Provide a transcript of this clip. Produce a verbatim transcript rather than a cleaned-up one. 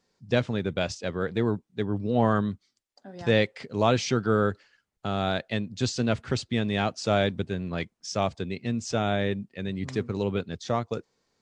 definitely the best ever. They were, they were warm, oh, yeah. thick, a lot of sugar, uh, and just enough crispy on the outside, but then like soft on the inside. And then you mm. dip it a little bit in the chocolate